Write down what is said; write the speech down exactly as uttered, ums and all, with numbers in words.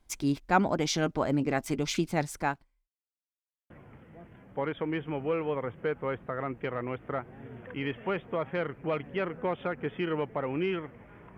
kam odešel po emigraci do Švýcarska. Por eso mismo vuelvo de respeto a esta gran tierra nuestra y dispuesto a hacer cualquier cosa que sirva para unir